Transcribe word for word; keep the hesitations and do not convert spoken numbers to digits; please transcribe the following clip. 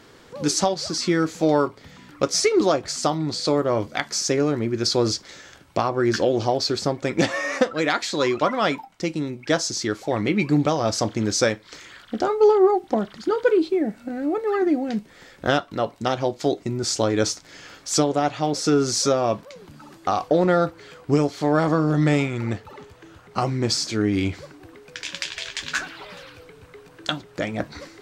This house is here for what seems like some sort of ex-sailor. Maybe this was Bobbery's old house or something. Wait, actually, what am I taking guesses here for? Maybe Goombella has something to say. Down below Roguebark, there's nobody here. I wonder where they went. Ah, nope, not helpful in the slightest. So that house's uh, uh, owner will forever remain a mystery. Oh, dang it.